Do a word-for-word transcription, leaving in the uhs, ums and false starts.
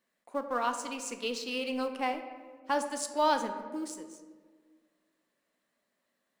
Corporosity satiating okay? How's the squaws and papooses?